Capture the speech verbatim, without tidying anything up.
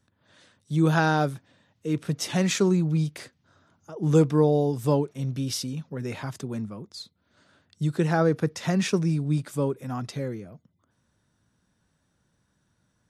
You have a potentially weak Liberal vote in B C where they have to win votes. You could have a potentially weak vote in Ontario.